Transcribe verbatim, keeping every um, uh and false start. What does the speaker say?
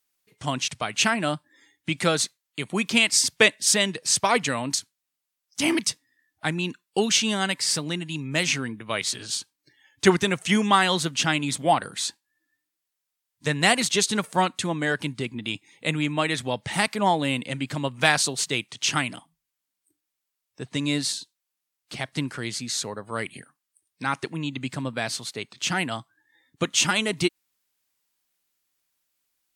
punched by China, because if we can't sp- send spy drones, damn it, I mean oceanic salinity measuring devices, to within a few miles of Chinese waters, then that is just an affront to American dignity, and we might as well pack it all in and become a vassal state to China. The thing is, Captain Crazy's sort of right here. Not that we need to become a vassal state to China, but China did